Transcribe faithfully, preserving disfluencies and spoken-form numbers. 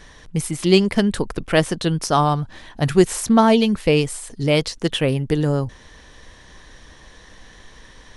Missus Lincoln took the President's arm and with smiling face led the train below.